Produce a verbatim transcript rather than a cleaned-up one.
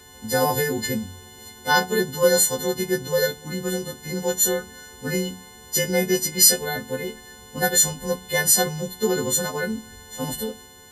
যাওয়া হয়ে ওঠেনি। তারপরে দু হাজার সতেরো থেকে দু হাজার কুড়ি পর্যন্ত তিন বছর উনি চেন্নাইতে চিকিৎসা করার পরে ওনাকে সম্পূর্ণ ক্যান্সার মুক্ত বলে ঘোষণা করেন সমস্ত